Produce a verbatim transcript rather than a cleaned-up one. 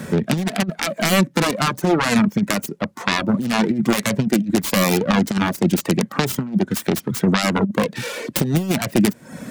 And, and I, I, but I, I'll tell you why I don't think that's a problem. You know, like, I think that you could say, oh, journalists, they just take it personally because Facebook's a rival. But to me, I think if